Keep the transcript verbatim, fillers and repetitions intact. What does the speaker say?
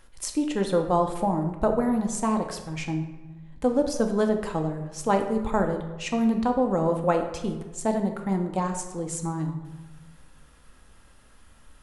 Its features are well-formed, but wearing a sad expression. The lips of livid color, slightly parted, showing a double row of white teeth set in a grim, ghastly smile.